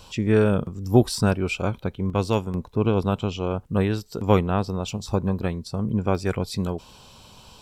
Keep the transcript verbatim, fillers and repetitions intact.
właściwie w dwóch scenariuszach, takim bazowym, który oznacza, że no jest wojna za naszą wschodnią granicą, inwazja Rosji na Ukrainę.